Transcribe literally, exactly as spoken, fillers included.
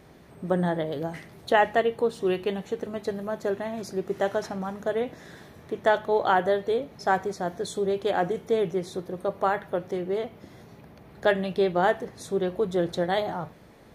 बना रहेगा। चार तारीख को सूर्य के नक्षत्र में चंद्रमा चल रहे हैं, इसलिए पिता का सम्मान करें, पिता को आदर दे। साथ ही साथ सूर्य के आदित्य हृदय सूत्र का पाठ करते हुए करने के बाद सूर्य को जल चढ़ाएं आप।